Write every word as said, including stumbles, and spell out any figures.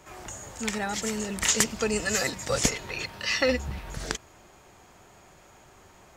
Nos graba poniendo el, poniéndonos el pote.